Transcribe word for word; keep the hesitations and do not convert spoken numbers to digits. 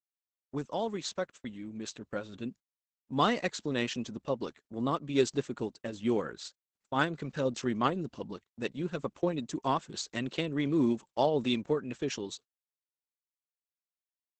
With all respect for you, Mister President, my explanation to the public will not be as difficult as yours. I am compelled to remind the public that you have appointed to office and can remove all the important officials